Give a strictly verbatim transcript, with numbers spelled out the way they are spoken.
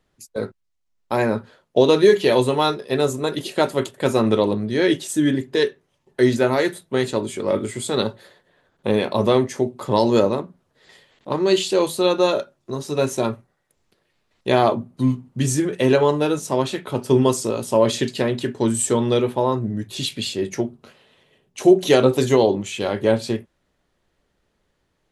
İşte, aynen. O da diyor ki o zaman en azından iki kat vakit kazandıralım diyor. İkisi birlikte ejderhayı tutmaya çalışıyorlar. Düşünsene. Yani adam çok kral bir adam. Ama işte o sırada nasıl desem, ya bu bizim elemanların savaşa katılması, savaşırkenki pozisyonları falan müthiş bir şey. Çok çok yaratıcı olmuş ya gerçek.